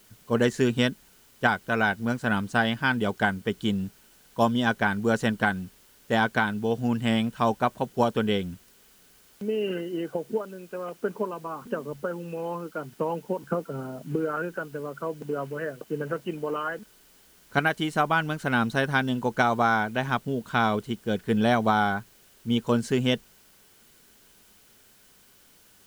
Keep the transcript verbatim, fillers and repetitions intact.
ก็ได้ซื้อเฮ็ดจากตลาดเมืองสนามไซห้านเดียวกันไปกินก็มีอาการเบื่อเช่นกันแต่อาการบ่รุนแรงเท่ากับครอบครัวตนเองมีอีกครอบครัวนึงแต่ว่าเป็นคนละบ้านเจ้าก็ไปโรงหมอคือกันสองคนเขาก็เบื่อคือกันแต่ว่าเขาเบื่อบ่แห้งกินนั้นเขากินบ่หลายขณะที่ชาวบ้านเมืองสนามไซทานนึงก็กล่าวว่าได้รับรู้ข่าวที่เกิดขึ้นแล้วว่ามีคนซื้อเฮ็ด